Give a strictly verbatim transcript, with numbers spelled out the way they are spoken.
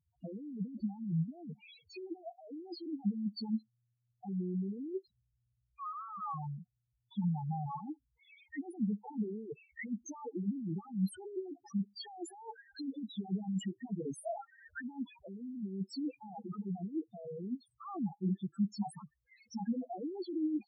어린이도 좋아하는데 친구들 얼마씩 받으면서 어린이 다 기억나나요? 그래서 무탈이 글자 이름이랑 소리를 붙여서 함께 기억하는 조카도 있어요. 그냥 어린이, 지어, 이거보다는 A, 어 이렇게 붙여서 자, 그럼 얼마씩은